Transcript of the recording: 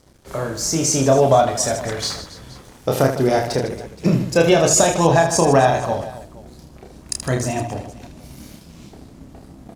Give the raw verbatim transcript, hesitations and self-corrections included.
or C C double bond acceptors affect the reactivity. So if you have a cyclohexyl radical, for example,